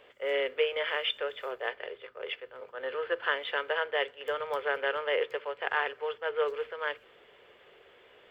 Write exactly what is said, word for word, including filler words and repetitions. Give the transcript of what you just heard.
بین هشت تا چهارده درجه کاهش پیدا میکنه. روز پنجشنبه هم در گیلان و مازندران و ارتفاعات البرز و زاگرس مرکزی